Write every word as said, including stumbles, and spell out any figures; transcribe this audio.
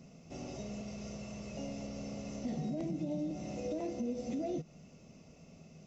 But one day, darkness draped